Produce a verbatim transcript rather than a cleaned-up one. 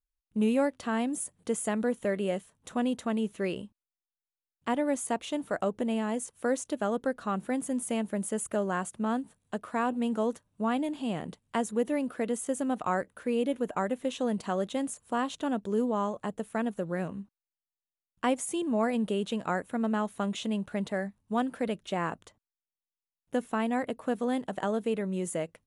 New York Times, December thirtieth, twenty twenty-three. At a reception for OpenAI's first developer conference in San Francisco last month, a crowd mingled, wine in hand, as withering criticism of art created with artificial intelligence flashed on a blue wall at the front of the room. "I've seen more engaging art from a malfunctioning printer," one critic jabbed. The fine art equivalent of elevator music,